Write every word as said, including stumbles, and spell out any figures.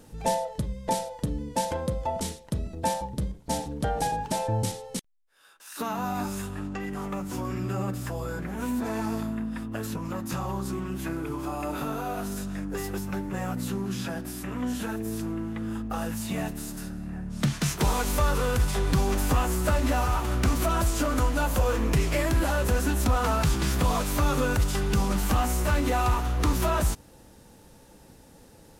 Fast ab hundert Folgen mehr als hunderttausend Hörer hast. Es ist nicht mehr zu schätzen, schätzen als jetzt. Sportverrückt, nun fast ein Jahr, nun fast schon hundert Folgen, die Inhalte sind smart. Sportverrückt, nun fast ein Jahr, nun fast